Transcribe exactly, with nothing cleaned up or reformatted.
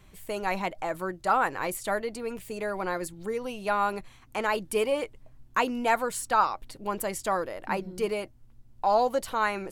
thing I had ever done. I started doing theater when I was really young, and I did it. I never stopped once I started. Mm-hmm. I did it all the time